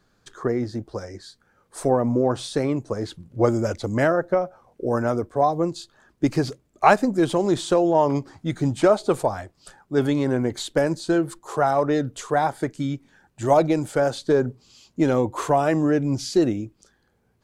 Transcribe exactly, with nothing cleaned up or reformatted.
crazy place for a more sane place, whether that's America or another province, because I think there's only so long you can justify living in an expensive, crowded, trafficky, drug-infested, you know, crime-ridden city